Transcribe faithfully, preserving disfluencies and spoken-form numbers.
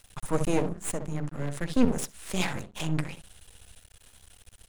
"Off with you," said the emperor, for he was very angry.